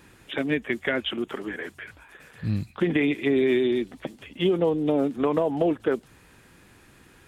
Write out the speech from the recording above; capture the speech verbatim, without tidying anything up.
il calcio lo troverebbe. Mm. Quindi eh, io non, non ho molta